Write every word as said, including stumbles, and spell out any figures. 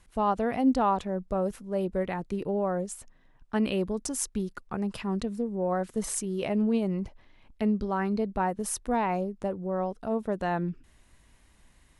Father and daughter both labored at the oars, unable to speak on account of the roar of the sea and wind, and blinded by the spray that whirled over them.